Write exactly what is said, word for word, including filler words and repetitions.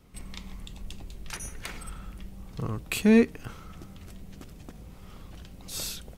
Okay. Let's